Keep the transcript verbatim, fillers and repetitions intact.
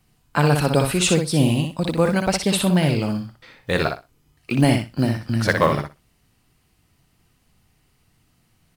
Αλλά θα το αφήσω εκεί, ότι μπορεί να πας και στο μέλλον. Έλα. Ναι, ναι, ναι. Ξεκόλα.